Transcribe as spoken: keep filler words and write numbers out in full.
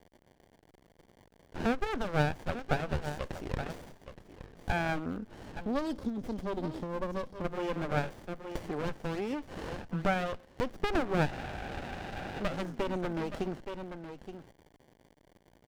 Those are the rest. That's sexier. Um, I'm really concentrating forward on it, probably in the last two or three, but it's been a rest that has been in the making, been in the making.